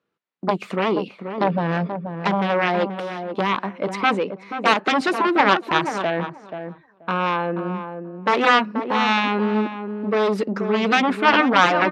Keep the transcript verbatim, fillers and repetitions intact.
like three. Mm-hmm. Mm-hmm. And they're like, yeah, it's crazy. Yeah, things just move a lot faster. Um, but yeah, um, was grieving for a while